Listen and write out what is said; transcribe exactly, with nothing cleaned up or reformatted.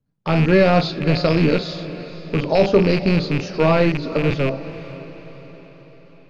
Andreas Vesalius was also making some strides of his own.